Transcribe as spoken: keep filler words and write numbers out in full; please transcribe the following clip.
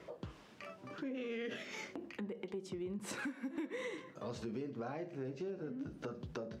Een, een beetje wind. Als de wind waait, weet je, dat, dat, dat